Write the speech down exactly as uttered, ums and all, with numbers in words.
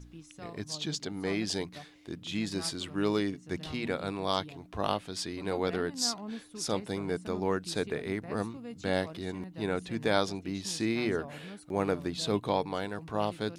It's just amazing that Jesus is really the key to unlocking prophecy. You know, whether it's something that the Lord said to Abram back in, you know, two thousand B C, or one of the so-called minor prophets